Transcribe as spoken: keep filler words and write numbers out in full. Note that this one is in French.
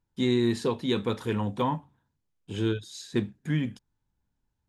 qui est sorti il n'y a pas très longtemps. Je sais plus